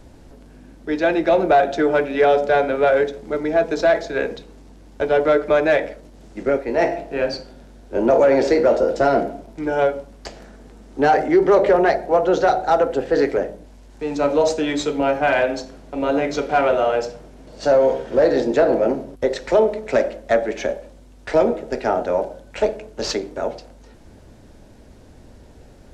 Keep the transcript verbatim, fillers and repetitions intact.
We'd only gone about two hundred yards down the road when we had this accident, and I broke my neck. You broke your neck? Yes. And not wearing a seatbelt at the time? No. Now, you broke your neck. What does that add up to physically? It means I've lost the use of my hands, and my legs are paralysed. So, ladies and gentlemen, it's clunk, click every trip. Clunk the car door, click the seatbelt.